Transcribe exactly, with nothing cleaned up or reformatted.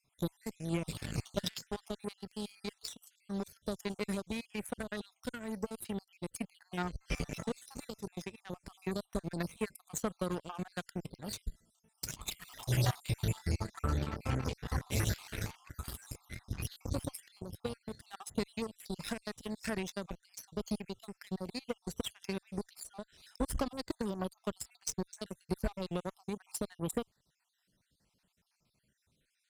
كيفية إخوة الوالدين مختصة هذه فرع القاعدة في مدينتنا وفضيلة اللاجئين والتغيرات المناخية تتصدر أعمالكم بالنشر. العسكريون في حالة حرجة بإصابته بطلق ناري لمستشفى في بوكسا وفق ما كان ما تقول رسمي وزارة الدفاع الوطني بحسن الوفاق.